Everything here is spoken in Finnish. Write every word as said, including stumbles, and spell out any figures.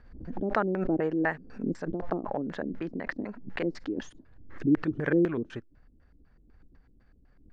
datan ympärille, missä data on sen bisneksen keskiössä. Liittyykö se reilusti